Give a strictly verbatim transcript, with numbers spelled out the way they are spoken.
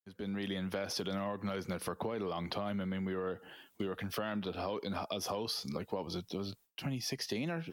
has been really invested in organising it for quite a long time. I mean, we were we were confirmed at ho- in, as hosts, like what was it? Was it twenty sixteen or